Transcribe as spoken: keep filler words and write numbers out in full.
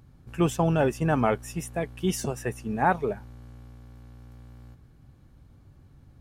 Incluso una vecina marxista quiso asesinarla.